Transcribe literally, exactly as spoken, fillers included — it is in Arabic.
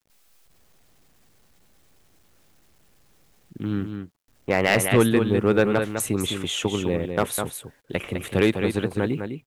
امم يعني عايز تقول لي ان الرضا النفسي مش في الشغل نفسه، لكن في طريقة نظرتنا ليه.